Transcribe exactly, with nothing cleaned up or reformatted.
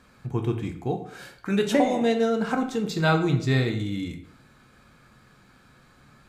보도도 있고. 그런데 처음에는 네. 하루쯤 지나고 이제 이